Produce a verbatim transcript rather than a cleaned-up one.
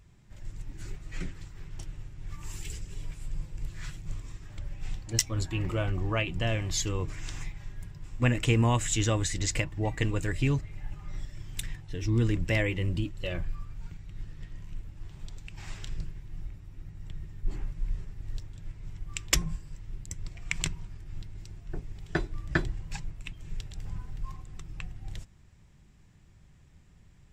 This one's been ground right down, so when it came off, she's obviously just kept walking with her heel. So it's really buried in deep there.